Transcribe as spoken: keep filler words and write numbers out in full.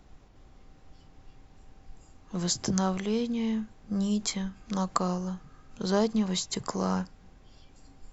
восстановление нити накала заднего стекла